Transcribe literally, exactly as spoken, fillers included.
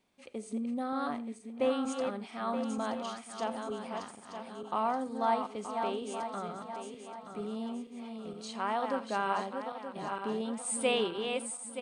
is not based on how much stuff we have. Our life is based on being a child of God and being saved.